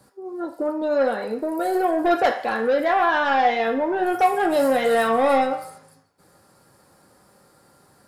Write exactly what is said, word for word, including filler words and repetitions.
กูเหนื่อยกูไม่รู้กูจัดการไม่ได้อะกูไม่รู้ต้องทำยังไงแล้วอะ